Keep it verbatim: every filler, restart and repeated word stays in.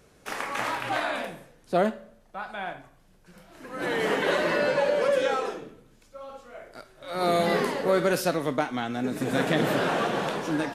Batman. Sorry? Batman. Woody Allen. Star Trek. Uh, uh, well, we better settle for Batman then. I think that came from.